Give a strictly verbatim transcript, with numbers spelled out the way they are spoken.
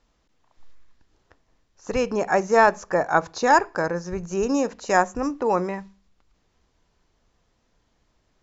среднеазиатская овчарка разведение в частном доме